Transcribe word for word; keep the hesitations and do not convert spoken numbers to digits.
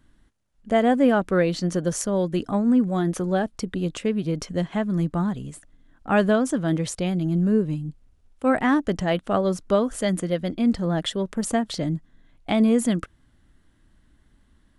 that of the operations of the soul the only ones left to be attributed to the heavenly bodies are those of understanding and moving, for appetite follows both sensitive and intellectual perception, and is in